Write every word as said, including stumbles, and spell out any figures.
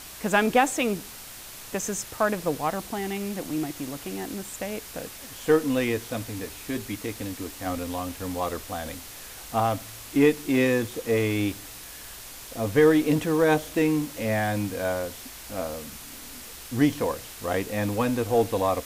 Because I'm guessing this is part of the water planning that we might be looking at in the state. But certainly it's something that should be taken into account in long-term water planning. Uh, it is a, a very interesting and uh, uh, resource, right, and one that holds a lot of